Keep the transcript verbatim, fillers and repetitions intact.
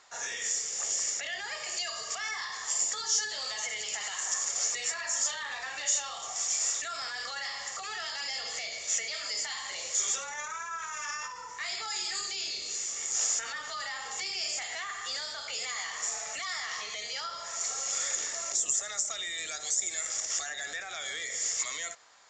Pero no ves que estoy ocupada. Todo yo tengo que hacer en esta casa. Dejame a Susana, la cambio yo. No, mamá Cora, ¿cómo lo va a cambiar usted? Sería un desastre. ¡Susana! Ahí voy, inútil. Mamá Cora, usted quédese acá y no toque nada. Nada, ¿entendió? Susana sale de la cocina para cambiar a la bebé. Mami